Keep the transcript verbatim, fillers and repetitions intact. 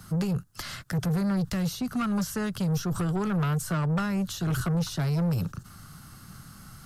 דים. כתבינו איתי שיקמן מוסר כי הם שוחררו למעצר בית של חמישה ימים.